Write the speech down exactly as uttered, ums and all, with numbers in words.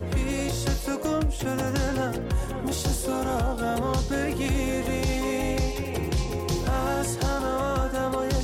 پیش تو گم شده دلم، میشه سراغمو بگیری. از همه آدمای